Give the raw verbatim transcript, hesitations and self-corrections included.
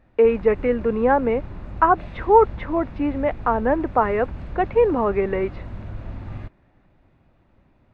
एहि जटिल दुनिया में आब छोट छोट चीज में आनंद पायब कठिन भ गेल अछि।